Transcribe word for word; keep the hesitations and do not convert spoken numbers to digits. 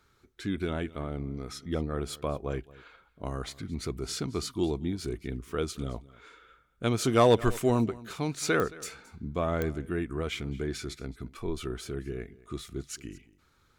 Two tonight on the Young Artist Spotlight are students of the Simba School of Music in Fresno. Emma Sigala performed Concert by the great Russian bassist and composer Sergei Kusvitsky.